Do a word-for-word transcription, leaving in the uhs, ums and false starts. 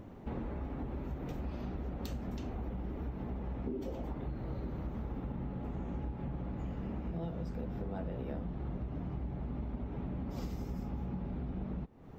Well, that was good for my video.